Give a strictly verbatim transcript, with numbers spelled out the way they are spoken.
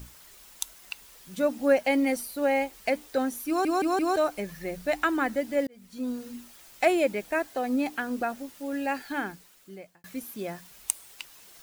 Jogoe ene sue eton siwo to eve ƒe amadede le dzĩi eye ɖeka tɔ nye aŋgba ƒuƒu la hã le afi sia.